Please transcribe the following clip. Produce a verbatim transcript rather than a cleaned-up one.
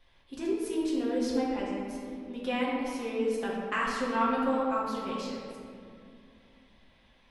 He didn't seem to notice my presence and began a series of astronomical observations.